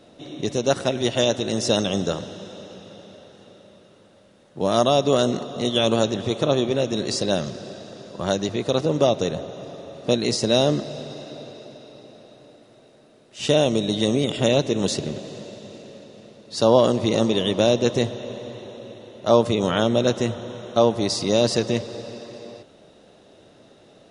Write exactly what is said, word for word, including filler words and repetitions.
يتدخل في حياة الإنسان عندهم، وأرادوا أن يجعلوا هذه الفكرة في بلاد الإسلام، وهذه فكرة باطلة. فالإسلام شامل لجميع حياة المسلم، سواء في أمر عبادته أو في معاملته أو في سياسته